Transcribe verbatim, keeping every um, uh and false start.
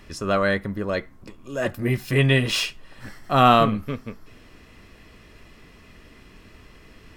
so that way I can be like, let me finish. Um,